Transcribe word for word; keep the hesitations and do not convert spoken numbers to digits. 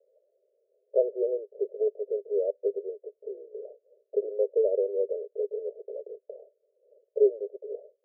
장수영은 칠십오 퍼센트의 압도적인 득표율로 그린머슬 아론 야당의 대통령 후보가 됐다. 그 누구도